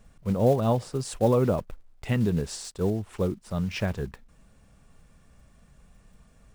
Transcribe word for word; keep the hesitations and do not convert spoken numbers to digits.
When all else is swallowed up, tenderness still floats unshattered.